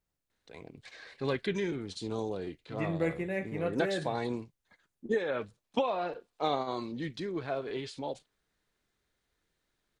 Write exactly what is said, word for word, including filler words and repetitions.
Dang. They're like, good news, you know, like, You didn't break uh, your neck. you You're know, your not neck's dead. fine. Yeah, but um, you do have a small